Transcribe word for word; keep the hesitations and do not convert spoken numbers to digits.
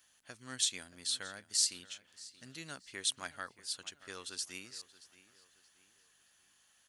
Have mercy on me, sir, I beseech, and do not pierce my heart with such appeals as these.